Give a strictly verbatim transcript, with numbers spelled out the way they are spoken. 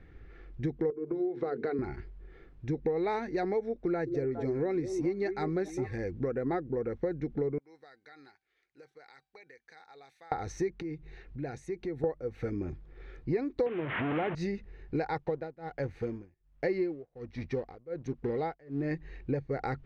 Dukplɔɖoɖo va Ghana. Dukplɔla Yamevukula Jerry John Rawlings ye nye ame si he gblɔɖemagblɔɖe ƒe dukplɔɖoɖo va Ghana le ƒe akpe ɖeka alafa asieke bla asieke vɔ eve me. Ye ŋutɔ nɔ ʋu la dzi le akɔdada eve me eye wòxɔ dzudzɔ abe dukplɔla ene le ƒe akpe